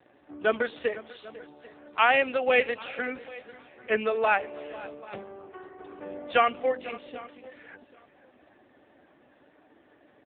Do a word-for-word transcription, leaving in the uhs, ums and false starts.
Number six, I am the way, the truth, and the life. John fourteen six.